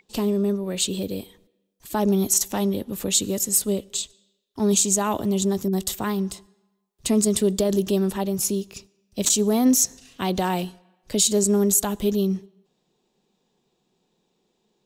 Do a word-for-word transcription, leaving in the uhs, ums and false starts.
Can't even remember where she hid it. Five minutes to find it before she gets a switch. Only she's out and there's nothing left to find. Turns into a deadly game of hide and seek. If she wins, I die, because she doesn't know when to stop hitting.